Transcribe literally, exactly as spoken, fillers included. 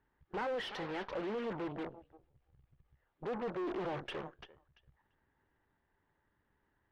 Mały szczeniak o imieniu Bubu. Bubu był uroczy.